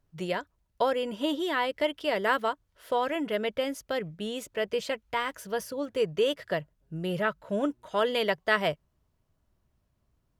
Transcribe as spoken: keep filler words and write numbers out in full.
दिया और इन्हें ही आयकर के अलावा फॉरेन रेमिटेंस पर बीस प्रतिशत टैक्स वसूलते देखकर मेरा ख़ून खौलने लगता है।